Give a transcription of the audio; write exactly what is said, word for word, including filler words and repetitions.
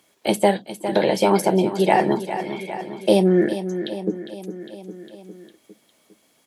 esta, esta relación, esta mentira, ¿no? Eh, eh, eh, eh,